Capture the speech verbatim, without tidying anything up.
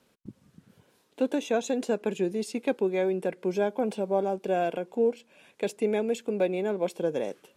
Tot això sense perjudici que pugueu interposar qualsevol altre recurs que estimeu més convenient al vostre dret.